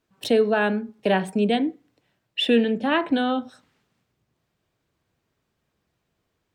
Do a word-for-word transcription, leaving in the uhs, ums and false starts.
Přeju vám krásný den. Schönen Tag noch.